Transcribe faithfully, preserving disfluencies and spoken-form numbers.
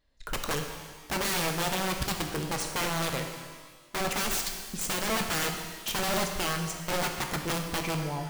Quickly, the lawyer read and repeatedly this full order. Undressed, he sat on the bed, showing his palms, and looked at the blank bedroom wall.